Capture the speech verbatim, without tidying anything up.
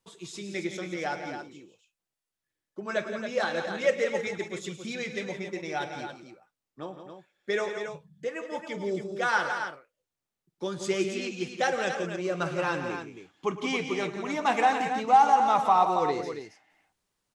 y signos que son negativos. Como la comunidad. La comunidad tenemos gente positiva y tenemos gente negativa, ¿no? Pero, pero tenemos que buscar conseguir y estar en una comunidad más grande. ¿Por qué? Porque la comunidad más grande te va a dar más favores.